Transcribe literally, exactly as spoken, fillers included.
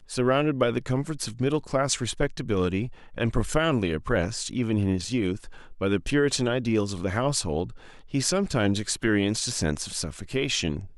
Surrounded by the comforts of middle-class respectability, and profoundly oppressed, even in his youth, by the Puritan ideals of the household, he sometimes experienced a sense of suffocation.